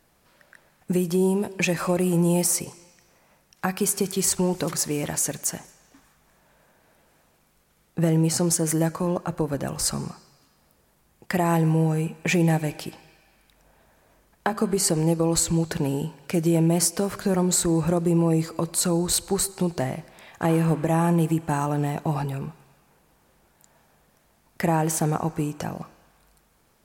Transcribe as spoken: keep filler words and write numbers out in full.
Vidím, že chorý nie si. Aký ste ti smútok zviera srdce. Veľmi som sa zľakol a povedal som: Kráľ môj, žij na veky. Ako by som nebol smutný, keď je mesto, v ktorom sú hroby mojich otcov, spustnuté a jeho brány vypálené ohňom. Kráľ sa ma opýtal: